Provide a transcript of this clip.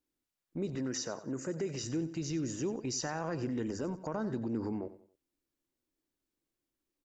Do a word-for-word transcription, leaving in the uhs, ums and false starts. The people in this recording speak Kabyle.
Mi d-nusa, nufa-d agezdu n Tizi Uzzu, yesɛa agellel d ameqqran deg unegmu.